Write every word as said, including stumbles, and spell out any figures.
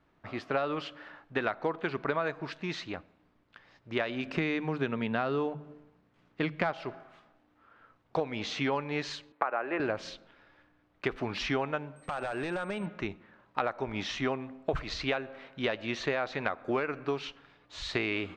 magistrados de la Corte Suprema de Justicia. De ahí que hemos denominado el caso comisiones paralelas que funcionan paralelamente a la comisión oficial y allí se hacen acuerdos, se